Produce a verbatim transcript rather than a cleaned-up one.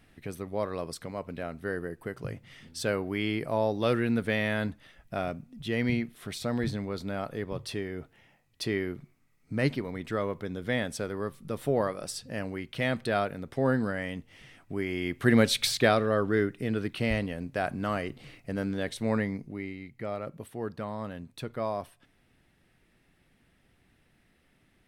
because the water levels come up and down very, very quickly. So we all loaded in the van. Uh, Jamie, for some reason, was not able to to make it when we drove up in the van. So there were the four of us, and we camped out in the pouring rain. We pretty much scouted our route into the canyon that night, and then the next morning we got up before dawn and took off.